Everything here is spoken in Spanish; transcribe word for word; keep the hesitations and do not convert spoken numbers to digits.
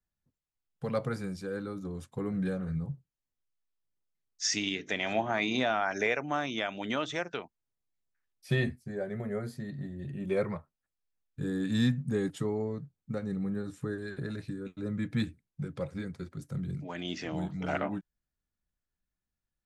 por la presencia de los dos colombianos, ¿no? Sí, tenemos ahí a Lerma y a Muñoz, ¿cierto? Sí, sí, Dani Muñoz y, y, y Lerma. Eh, y de hecho, Daniel Muñoz fue elegido el M V P del partido, entonces pues también muy, Buenísimo, muy claro. orgulloso.